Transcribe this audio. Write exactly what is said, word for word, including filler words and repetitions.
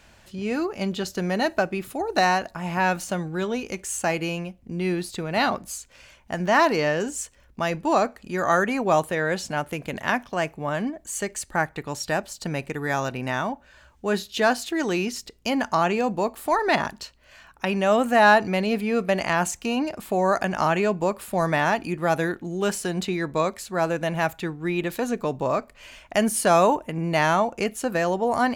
you in just a minute, but before that, I have some really exciting news to announce. And that is my book, You're Already a Wealth Heiress, Now Think and Act Like One, Six Practical Steps to Make It a Reality Now, was just released in audiobook format. I know that many of you have been asking for an audiobook format. You'd rather listen to your books rather than have to read a physical book. And so now it's available on